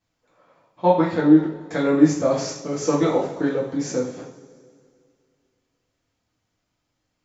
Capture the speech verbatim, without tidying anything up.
How many calorie, calories does a serving of Kueh Lapis have?